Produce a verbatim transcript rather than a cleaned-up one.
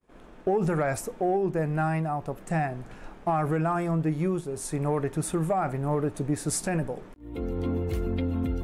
All the rest, all the nine out of ten, are relying on the users in order to survive, in order to be sustainable.